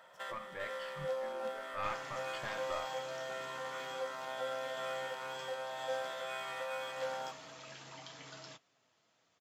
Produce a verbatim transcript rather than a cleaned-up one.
convection in the magma chamber.